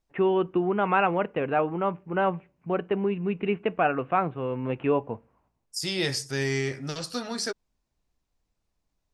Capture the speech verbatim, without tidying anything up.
Chu tuvo una mala muerte, ¿verdad? Una, una muerte muy, muy triste para los fans, ¿o me equivoco? Sí, este, no estoy muy seguro